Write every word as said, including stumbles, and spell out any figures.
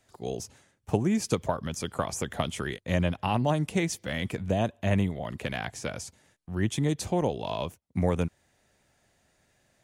schools, police departments across the country, and an online case bank that anyone can access, reaching a total of more than